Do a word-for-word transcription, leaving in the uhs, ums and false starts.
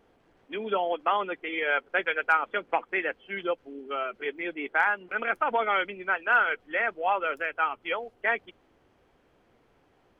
Nous, là, on demande là, qu'il y ait euh, peut-être une attention portée là-dessus là, pour euh, prévenir des fans. On aimerait ça avoir un, minimalement un plan, voir leurs intentions. Quand ils